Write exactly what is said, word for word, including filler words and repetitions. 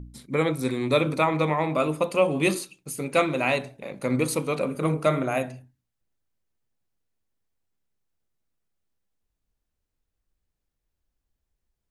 بيراميدز المدرب بتاعهم ده معاهم بقاله فتره وبيخسر، بس مكمل عادي يعني، كان بيخسر بطولات قبل كده ومكمل عادي.